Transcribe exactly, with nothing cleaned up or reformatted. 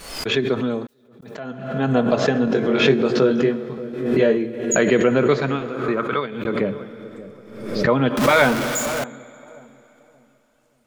proyectos nuevos. Me, están, me andan paseando entre proyectos todo el tiempo y hay, hay que aprender cosas nuevas, pero bueno, es lo que hay. Si a uno pagan,